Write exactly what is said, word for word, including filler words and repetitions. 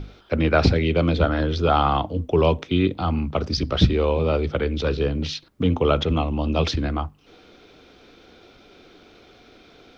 que anirà seguida, a més a més, d'un col·loqui amb participació de diferents agents vinculats en el món del cinema.